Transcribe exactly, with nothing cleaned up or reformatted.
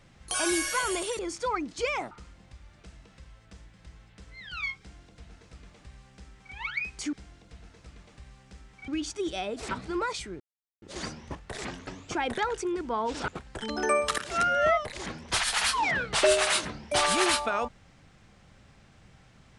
And he found the hidden historic gem! To reach the egg off the mushroom. Try bouncing the balls up. You found